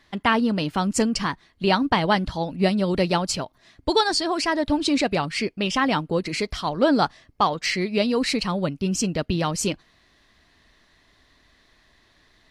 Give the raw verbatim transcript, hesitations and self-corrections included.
答应美方增产两百万桶原油的要求。不过呢，随后沙特通讯社表示，美沙两国只是讨论了保持原油市场稳定性的必要性。